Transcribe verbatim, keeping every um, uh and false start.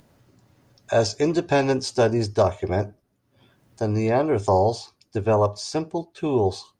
As independent studies document, the Neanderthals developed simple tools.